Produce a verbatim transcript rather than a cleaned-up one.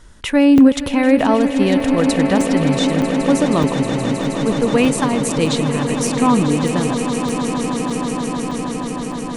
train which carried Alethea towards her destination was a local one, with the wayside station habit strongly developed.